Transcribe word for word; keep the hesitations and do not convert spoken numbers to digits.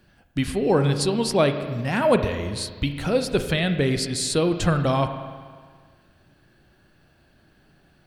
before. And it's almost like nowadays, because the fan base is so turned off